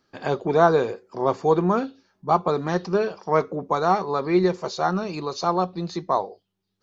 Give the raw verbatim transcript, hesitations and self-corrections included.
Acurada reforma va permetre recuperar la vella façana i la sala principal.